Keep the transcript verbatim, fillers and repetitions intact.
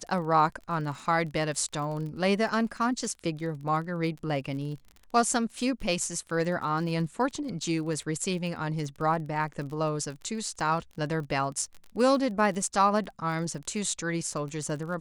a rock on a hard bed of stone lay the unconscious figure of Marguerite Blakeney, while some few paces further on the unfortunate Jew was receiving on his broad back the blows of two stout leather belts, wielded by the stolid arms of two sturdy soldiers of the